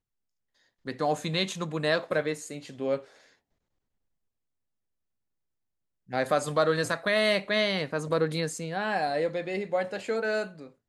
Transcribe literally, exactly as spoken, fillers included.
Meter um alfinete no boneco pra ver se sente dor. Aí faz um barulhinho assim, quen, quen, faz um barulhinho assim. Ah, aí o bebê reborn tá chorando.